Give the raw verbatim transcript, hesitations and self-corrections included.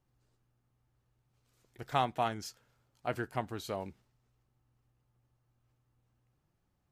the confines of your comfort zone.